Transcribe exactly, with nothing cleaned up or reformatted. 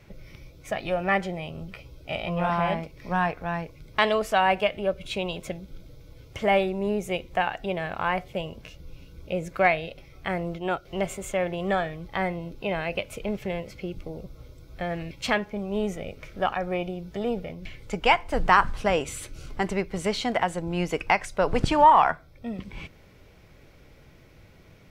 It's like you're imagining it in your right, head. Right, right. And also I get the opportunity to play music that, you know, I think is great and not necessarily known. And, you know, I get to influence people, um, champion music that I really believe in. To get to that place and to be positioned as a music expert, which you are, mm.